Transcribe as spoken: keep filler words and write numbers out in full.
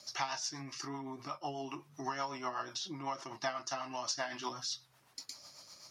passing through the old rail yards north of downtown Los Angeles.